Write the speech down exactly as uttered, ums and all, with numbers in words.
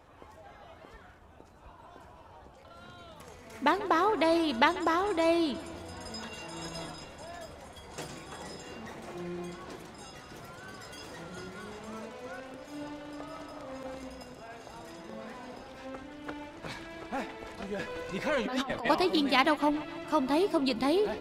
Bán báo đây, bán báo đây. Bạn có thấy viên giả đâu không? Không thấy, không nhìn thấy.